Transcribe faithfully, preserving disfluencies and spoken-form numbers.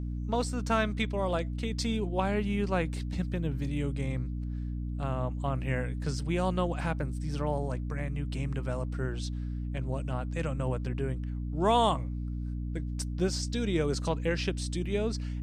most of the time people are like, K T, why are you like pimping a video game um, on here? Because we all know what happens. These are all like brand new game developers and whatnot. They don't know what they're doing. Wrong. The, this studio is called Airship Studios,